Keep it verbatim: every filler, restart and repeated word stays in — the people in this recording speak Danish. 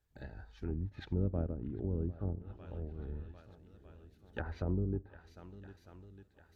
er journalistisk medarbejder i Ordet Israel, og øh, jeg har samlet lidt